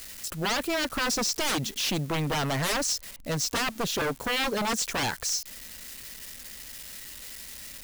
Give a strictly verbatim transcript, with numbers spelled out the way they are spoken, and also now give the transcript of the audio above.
Walking across the stage, she'd bring down the house and stop the show cold in its tracks.